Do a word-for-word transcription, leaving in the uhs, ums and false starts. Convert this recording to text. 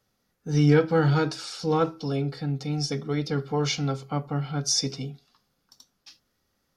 The Upper Hutt floodplain contains the greater portion of Upper Hutt City.